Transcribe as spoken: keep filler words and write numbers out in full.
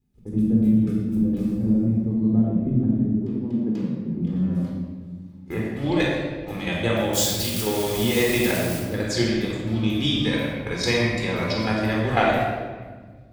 Eppure, come abbiamo sentito ieri dalle dichiarazioni di alcuni leader presenti alla giornata inaugurale,